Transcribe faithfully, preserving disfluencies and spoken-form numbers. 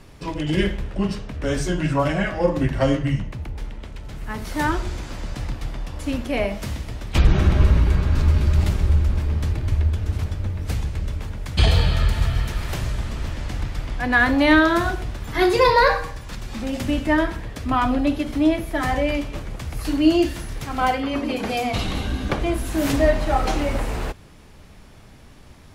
के लिए कुछ पैसे भिजवाए हैं और मिठाई भी। अच्छा ठीक है। अनन्या। हाँ जी मामा। देख बेटा, मामू ने कितने सारे स्वीट्स हमारे लिए भेजे हैं, कितने सुंदर चॉकलेट्स।